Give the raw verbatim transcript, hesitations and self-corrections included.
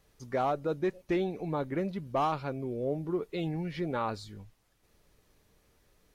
rasgada detém uma grande barra no ombro em um ginásio.